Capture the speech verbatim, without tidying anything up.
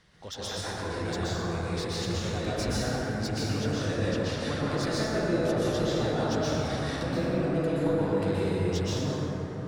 Cosas como las manos, de la pizza, si que los amigos, bueno, que se trata de los amigos, los amigos, que